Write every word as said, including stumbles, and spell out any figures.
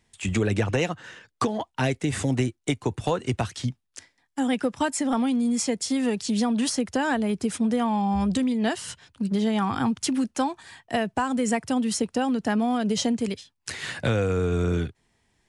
Studio Lagardère. Quand a été fondée EcoProd et par qui ? Alors EcoProd, c'est vraiment une initiative qui vient du secteur. Elle a été fondée en deux mille neuf, donc déjà il y a un, un petit bout de temps, euh, par des acteurs du secteur, notamment des chaînes télé. Euh...